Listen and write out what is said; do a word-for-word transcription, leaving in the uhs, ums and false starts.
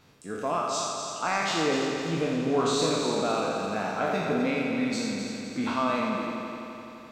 Your thoughts? I actually am even more cynical about it than that. I think the main reason behind